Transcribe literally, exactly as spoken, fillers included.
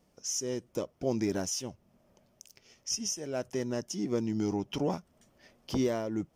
cette pondération. Si c'est l'alternative numéro trois qui a le